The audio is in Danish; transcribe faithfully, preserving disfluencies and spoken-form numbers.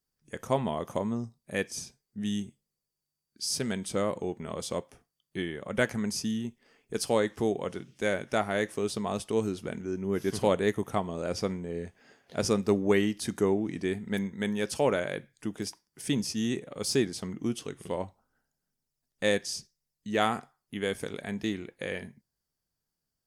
jeg kommer og er kommet, at vi simpelthen tør åbne os op. Øh, og der kan man sige, jeg tror ikke på, og der, der har jeg ikke fået så meget storhedsvanvid nu, at jeg tror, at Ekokammeret er sådan, øh, er sådan the way to go i det. Men, men jeg tror da, at du kan fint sige og se det som et udtryk for, at jeg i hvert fald er en del af